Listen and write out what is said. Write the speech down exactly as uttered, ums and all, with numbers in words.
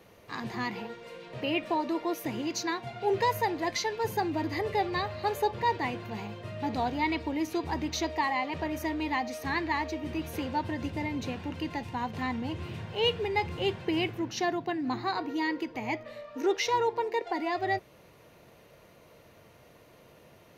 आधार है। पेड़ पौधों को सहेजना, उनका संरक्षण व संवर्धन करना हम सबका दायित्व है। भदौरिया ने पुलिस उप अधीक्षक कार्यालय परिसर में राजस्थान राज्य विधिक सेवा प्राधिकरण जयपुर के तत्वावधान में एक मिनट एक पेड़ वृक्षारोपण महाअभियान के तहत वृक्षारोपण कर पर्यावरण